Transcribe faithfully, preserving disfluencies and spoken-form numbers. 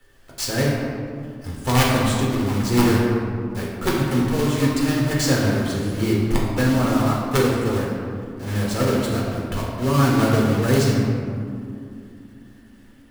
Say, and far from stupid ones either. I couldn't compose you ten hexameters if ye then went on good for it. And there's others that would talk blind rather than raising.